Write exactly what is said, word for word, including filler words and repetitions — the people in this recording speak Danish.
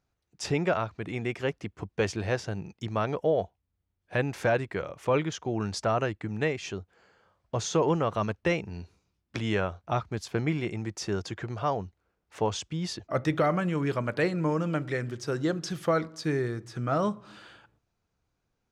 tænker Ahmed egentlig ikke rigtigt på Basil Hassan i mange år. Han færdiggør folkeskolen, starter i gymnasiet, og så under ramadanen bliver Ahmeds familie inviteret til København for at spise. Og det gør man jo i ramadan måned. Man bliver inviteret hjem til folk til, til mad.